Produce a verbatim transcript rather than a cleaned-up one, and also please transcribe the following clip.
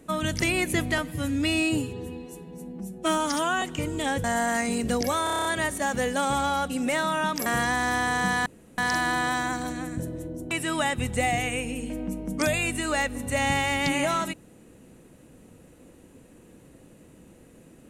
All the things you've done for me, my heart cannot deny. The one I serve the Lord, email Ramah. Praise you every day, praise you every day.